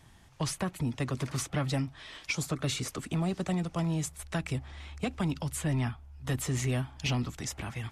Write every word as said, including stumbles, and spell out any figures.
ostatni tego typu sprawdzian szóstoklasistów. I moje pytanie do pani jest takie, jak pani ocenia decyzję rządu w tej sprawie?